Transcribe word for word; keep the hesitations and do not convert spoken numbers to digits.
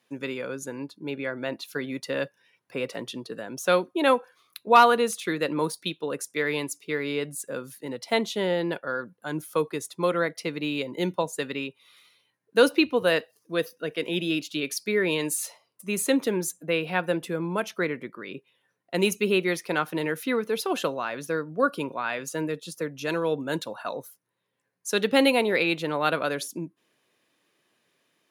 videos and maybe are meant for you to pay attention to them. So, you know, while it is true that most people experience periods of inattention or unfocused motor activity and impulsivity, those people that with like an A D H D experience, these symptoms, they have them to a much greater degree. And these behaviors can often interfere with their social lives, their working lives, and they're just their general mental health. So depending on your age and a lot of other